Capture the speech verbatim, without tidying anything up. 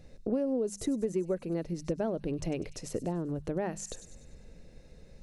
Will was too busy working at his developing tank to sit down with the rest.